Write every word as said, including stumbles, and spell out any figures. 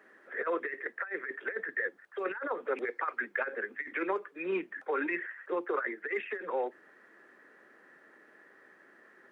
held at a private residence. So none of them were public gatherings. You do not need police authorization or